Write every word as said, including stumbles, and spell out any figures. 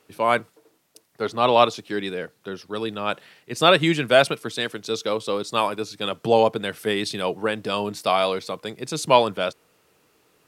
Be fine. There's not a lot of security there. There's really not. It's not a huge investment for San Francisco, so it's not like this is going to blow up in their face, you know, Rendon style or something. It's a small investment.